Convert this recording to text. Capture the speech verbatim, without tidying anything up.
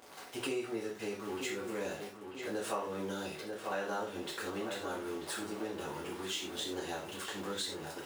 He gave me the paper which you have read, and the following night I allowed him to come into my room through the window under which he was in the habit of conversing with me.